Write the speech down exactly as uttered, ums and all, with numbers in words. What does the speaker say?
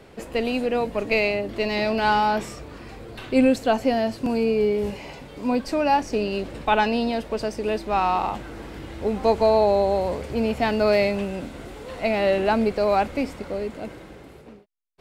Este libro porque tiene unas ilustraciones muy, muy chulas y para niños pues así les va un poco iniciando en, en el ámbito artístico y tal.